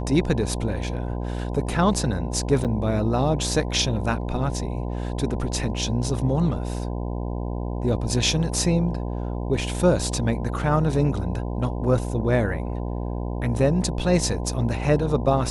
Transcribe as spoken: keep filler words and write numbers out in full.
deeper displeasure, the countenance given by a large section of that party to the pretensions of Monmouth. The opposition, it seemed, wished first to make the crown of England not worth the wearing, and then to place it on the head of a bastard